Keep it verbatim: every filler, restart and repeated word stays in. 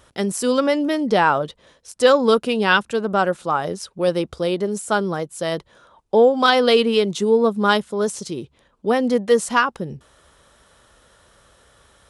And Suleiman bin Daud, still looking after the butterflies, where they played in the sunlight, said, "O my lady and jewel of my felicity, when did this happen?"